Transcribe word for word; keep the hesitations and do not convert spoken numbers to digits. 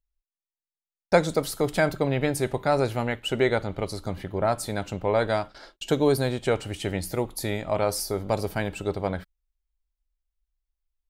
Także to wszystko chciałem tylko mniej więcej pokazać Wam, jak przebiega ten proces konfiguracji, na czym polega. Szczegóły znajdziecie oczywiście w instrukcji oraz w bardzo fajnie przygotowanych